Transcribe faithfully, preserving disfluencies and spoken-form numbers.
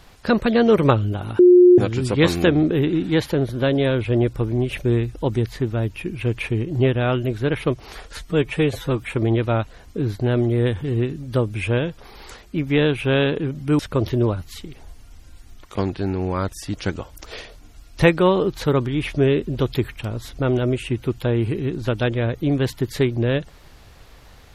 Kampania normalna. Znaczy, co jestem, pan... jestem zdania, że nie powinniśmy obiecywać rzeczy nierealnych. Zresztą społeczeństwo Krzemieniewa zna mnie dobrze i wie, że był z kontynuacji. Kontynuacji czego? Tego, co robiliśmy dotychczas. Mam na myśli tutaj zadania inwestycyjne,